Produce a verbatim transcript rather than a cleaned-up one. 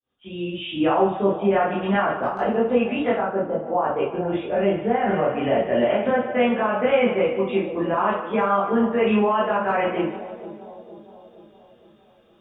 ci și au sosirea dimineața. Adică să evite, dacă se poate, când își rezervă biletele, să se încadreze cu circulația în perioada care te